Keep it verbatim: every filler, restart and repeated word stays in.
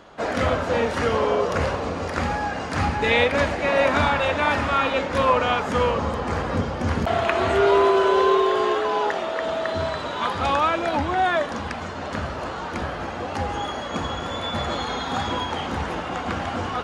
Tienes que dejar el alma y el corazón. ¡Acabalo, juez!